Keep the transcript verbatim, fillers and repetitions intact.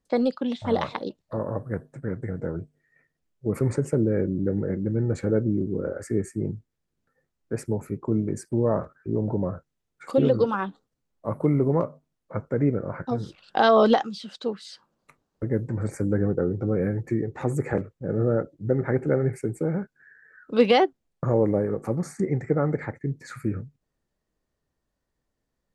استني كل حلقة اه حقيقي. اه اه بجد بجد جامد قوي. وفي مسلسل ل- ل- لمنى شلبي وآسر ياسين، اسمه في كل اسبوع يوم جمعة. شفتيه كل ولا لا؟ جمعة. اه كل جمعة. آه، تقريبا اه اه. حاجة. اه لا ما شفتوش. بجد المسلسل ده جامد قوي. انت يعني انت انت حظك حلو يعني. انا ده من الحاجات اللي انا نفسي انساها. بجد. اه والله. فبصي انت كده عندك حاجتين تشوفيهم.